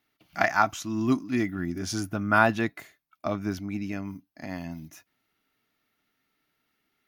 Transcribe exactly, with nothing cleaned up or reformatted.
I absolutely agree. This is the magic of this medium, and